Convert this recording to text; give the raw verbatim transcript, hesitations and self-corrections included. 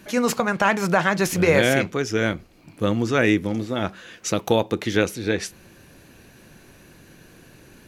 Aqui nos comentários da Rádio S B S. É, pois é. Vamos aí, vamos lá. Essa Copa que já, já